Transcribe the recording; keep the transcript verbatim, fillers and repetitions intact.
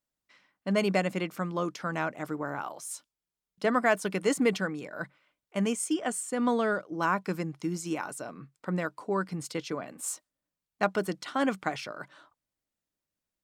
And then he benefited from low turnout everywhere else. Democrats look at this midterm year, and they see a similar lack of enthusiasm from their core constituents. That puts a ton of pressure